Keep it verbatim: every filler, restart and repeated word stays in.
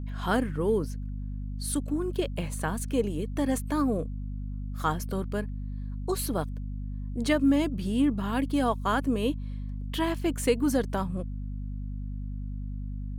हर रोज़ सुकून के एहसास के लिए तरसता हूँ, खास तौर पर उस वक्त जब मैं भीड़ भाड़ के औक़ात में ट्रैफ़िक से गुज़रता हूँ।